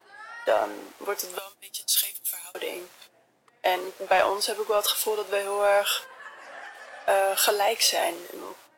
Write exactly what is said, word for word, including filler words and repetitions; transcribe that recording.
dan wordt het wel een beetje een scheve verhouding. En bij ons heb ik wel het gevoel dat we heel erg uh, gelijk zijn.